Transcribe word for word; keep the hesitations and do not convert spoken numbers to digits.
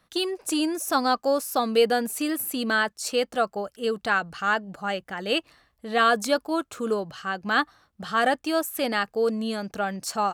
सिक्किम चिनसँगको संवेदनशील सीमा क्षेत्रको एउटा भाग भएकाले राज्यको ठुलो भागमा भारतीय सेनाको नियन्त्रण छ।